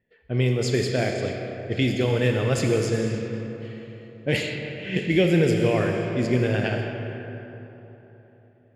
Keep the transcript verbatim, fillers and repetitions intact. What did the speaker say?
I mean, let's face facts. Like, if he's going in, unless he goes in, if he goes in as a guard, he's gonna have